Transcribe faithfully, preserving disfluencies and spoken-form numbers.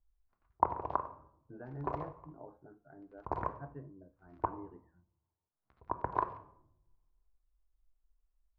Seinen ersten Auslandseinsatz hatte in Lateinamerika.